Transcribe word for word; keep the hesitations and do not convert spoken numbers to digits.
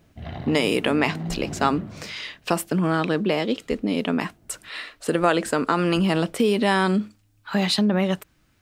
nöjd och mätt liksom. Fastän hon aldrig blev riktigt nöjd och mätt. Så det var liksom amning hela tiden. Och jag kände mig rätt